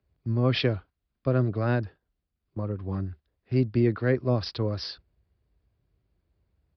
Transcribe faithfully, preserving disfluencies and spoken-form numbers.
"Musha, but I'm glad," muttered one. "He'd be a great loss to us."